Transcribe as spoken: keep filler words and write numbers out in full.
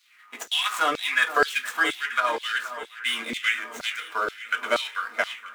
It's awesome in that first it's free for developers, being anybody that signs up for a developer account.